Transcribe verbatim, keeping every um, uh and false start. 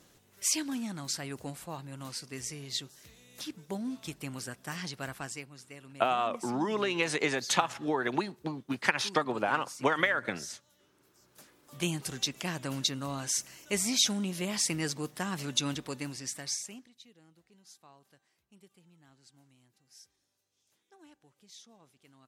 Se amanhã não saiu conforme o nosso desejo, que bom que temos a tarde para fazermos dela o melhor. Uh, ruling is, is a tough word, and we, we, we kind of struggle with that. I don't, we're Americans. Dentro de cada um de nós, existe um universo inesgotável de onde podemos estar sempre tirando o que nos falta em determinados momentos. Não é porque chove que não